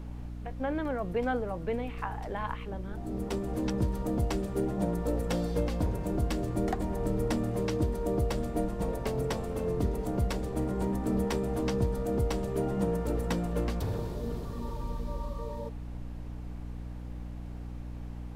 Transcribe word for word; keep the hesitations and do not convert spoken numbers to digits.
بتمنى من ربنا اللي ربنا يحقق لها احلامها.